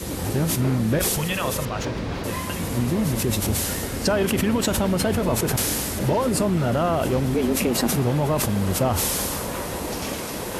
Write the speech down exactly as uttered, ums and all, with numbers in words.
맞아요? 음, 네. 본연의 어떤 맛을 느껴지고. 자, 이렇게 빌보드 차트 한번 살펴봤고요. 먼 섬나라 영국의 유케이 차트로 넘어가 봅니다.